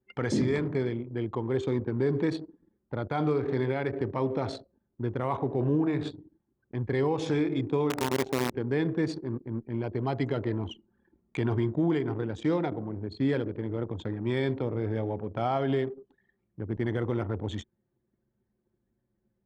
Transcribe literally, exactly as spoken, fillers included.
presidente del, del Congreso de Intendentes, tratando de generar este, pautas de trabajo comunes entre O C E y todo el Congreso de Intendentes en, en, en la temática que nos, que nos vincula y nos relaciona, como les decía, lo que tiene que ver con saneamiento, redes de agua potable, lo que tiene que ver con la reposición.